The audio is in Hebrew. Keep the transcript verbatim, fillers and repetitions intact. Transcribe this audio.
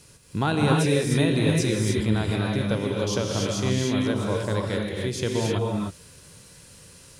מאלי יציב, מלי יציב מבחינה הגנתית, אבל הוא קשר חמישים, אז איפה החלק ההתקפי שבו?